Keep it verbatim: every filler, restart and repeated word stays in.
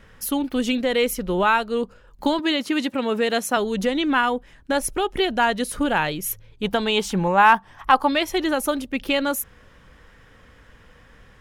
assuntos de interesse do agro, com o objetivo de promover a saúde animal das propriedades rurais e também estimular a comercialização de pequenas